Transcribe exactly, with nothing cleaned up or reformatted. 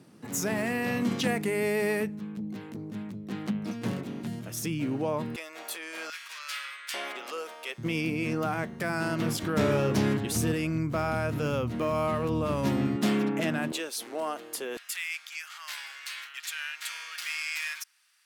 And jacket, I see you walk into the club. You look at me like I'm a scrub. You're sitting by the bar alone, and I just want to